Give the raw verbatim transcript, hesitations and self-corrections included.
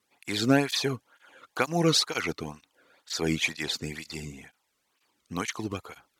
И, зная все, кому расскажет он свои чудесные видения? Ночь глубока.